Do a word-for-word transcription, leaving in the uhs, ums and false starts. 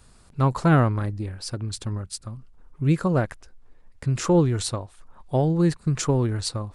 "Now, Clara, my dear," said Mister Murdstone, "recollect. Control yourself. Always control yourself.